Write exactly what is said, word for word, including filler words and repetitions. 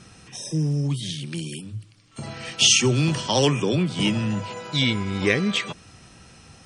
呼一鸣，熊咆龙吟，引言穷。